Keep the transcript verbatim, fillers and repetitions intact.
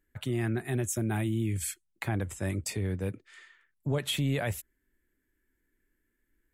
And, and it's a naive kind of thing too, that what she, I think,